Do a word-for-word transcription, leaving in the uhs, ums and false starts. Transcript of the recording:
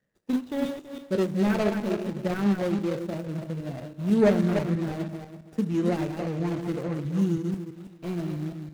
teachers, but it's not okay to downgrade yourself and say that you are not enough to be liked or wanted or used, and